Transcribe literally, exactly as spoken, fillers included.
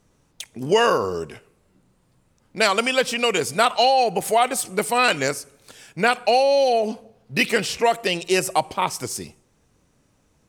word. Now, let me let you know this. Not all, before I just define this, not all deconstructing is apostasy.